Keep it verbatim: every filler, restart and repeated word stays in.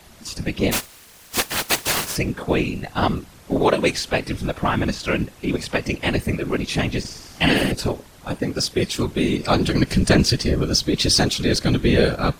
to begin. Sing Queen. Um, what are we expecting from the Prime Minister, and are you expecting anything that really changes anything at all? I think the speech will be, I'm going to condense it here, but the speech essentially is going to be a, a